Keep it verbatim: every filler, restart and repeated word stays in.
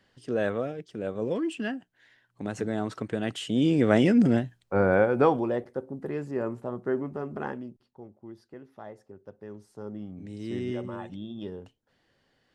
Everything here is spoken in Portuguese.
Que leva, que leva longe, né? Começa a ganhar uns campeonatinhos, vai indo, né? É, não, o moleque tá com treze anos, tava perguntando pra mim que concurso que ele faz, que ele tá pensando em servir a Me... Marinha.